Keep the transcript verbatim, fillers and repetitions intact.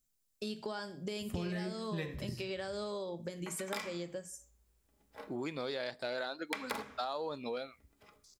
¿Y cuán, de en qué grado, en qué grado vendiste esas galletas? Uy, no, ya está grande, como en octavo, en noveno.